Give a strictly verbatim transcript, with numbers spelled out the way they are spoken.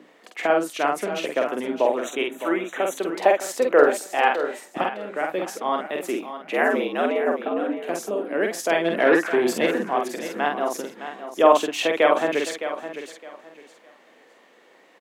Travis Johnson. Check out the new Baldur's Gate free custom text stickers at Platinum Graphics on Etsy. Jeremy, No Jeremy, Connor Kessler, Eric Steinman, Eric Cruz, Nathan Hoskins, Matt Nelson. Y'all should check out Hendrix.